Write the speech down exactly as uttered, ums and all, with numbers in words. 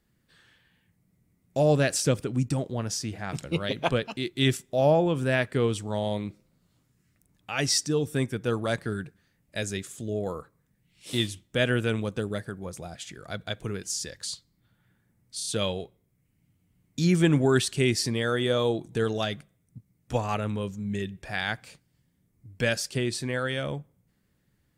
all that stuff that we don't want to see happen, right? Yeah. But if all of that goes wrong, I still think that their record as a floor is better than what their record was last year. I, I put it at six. So even worst case scenario, they're like bottom of mid pack. Best case scenario,